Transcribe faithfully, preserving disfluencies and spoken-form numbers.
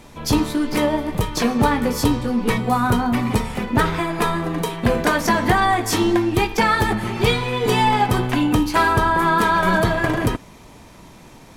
倾诉着千万个心中愿望，那海浪有多少热情乐章，日夜不停唱。